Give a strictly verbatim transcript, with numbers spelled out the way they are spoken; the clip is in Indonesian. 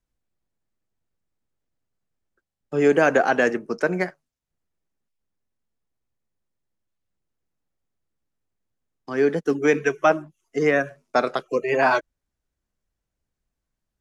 Oh yaudah, ada ada jemputan nggak? Oh yaudah, tungguin depan. Iya, ntar takut ya.